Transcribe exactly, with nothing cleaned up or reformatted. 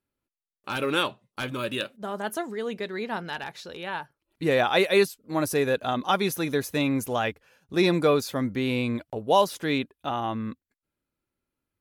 I don't know. I have no idea. Oh, that's a really good read on that, actually. Yeah. Yeah, yeah. I, I just want to say that um, obviously there's things like Liam goes from being a Wall Street um,